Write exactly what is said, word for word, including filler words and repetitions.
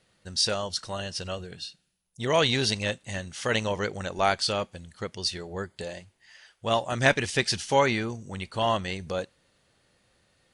themselves, clients, and others. You're all using it and fretting over it when it locks up and cripples your workday. Well, I'm happy to fix it for you when you call me, but